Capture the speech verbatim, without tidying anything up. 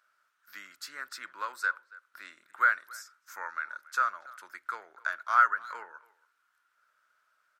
The T N T blows up the granites, forming a tunnel to the coal and iron ore.